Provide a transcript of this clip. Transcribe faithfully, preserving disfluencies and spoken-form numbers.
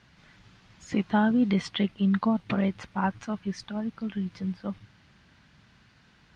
Sitawi District incorporates parts of historical regions of